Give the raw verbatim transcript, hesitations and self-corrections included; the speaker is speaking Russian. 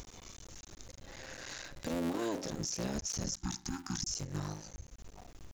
прямая трансляция спартак арсенал